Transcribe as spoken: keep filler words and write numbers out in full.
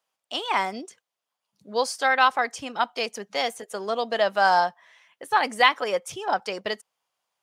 And we'll start off our team updates with this. It's a little bit of a it's not exactly a team update, but it's